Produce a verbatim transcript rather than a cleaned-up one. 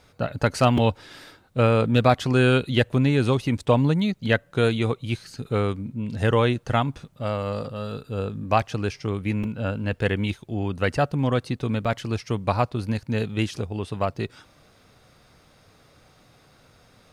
Так, так само е, ми бачили, як вони є зовсім втомлені, як його, їх е, герой Трамп е, е, бачили, що він не переміг у двадцятому році, то ми бачили, що багато з них не вийшли голосувати